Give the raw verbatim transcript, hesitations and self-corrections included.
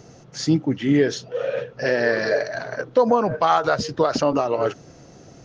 cinco dias, é, tomando par da situação da loja.